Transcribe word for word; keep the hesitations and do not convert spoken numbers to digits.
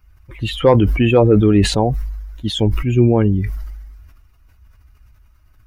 L'histoire de plusieurs adolescents qui sont plus ou moins liés.